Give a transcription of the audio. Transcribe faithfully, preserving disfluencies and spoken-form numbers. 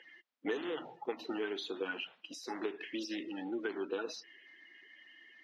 Mais non, continua le sauvage, qui semblait puiser une nouvelle audace.